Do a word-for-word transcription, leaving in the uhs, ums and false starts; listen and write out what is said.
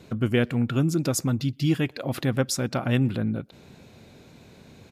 Bewertungen drin sind, dass man die direkt auf der Webseite einblendet.